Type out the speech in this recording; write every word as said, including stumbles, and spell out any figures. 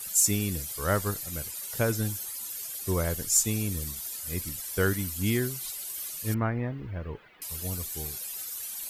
seen in forever. I met a cousin who I haven't seen in maybe thirty years in Miami. Had a, a wonderful